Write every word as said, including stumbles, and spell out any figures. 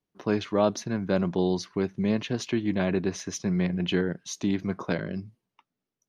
replaced Robson and Venables with Manchester United assistant manager Steve McClaren.